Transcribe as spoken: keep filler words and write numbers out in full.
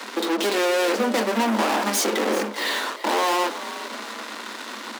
독일을 선택을 한 거야, 사실은. 어,